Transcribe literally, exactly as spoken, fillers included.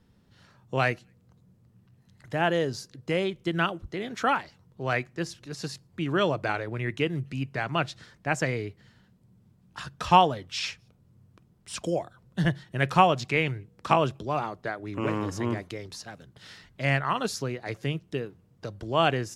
Like, that is, they did not, they didn't try. Like, this, let's just be real about it. When you're getting beat that much, that's a, a college score. In a college game, college blowout that we witnessed mm-hmm. in that game seven. And honestly, I think the, the blood is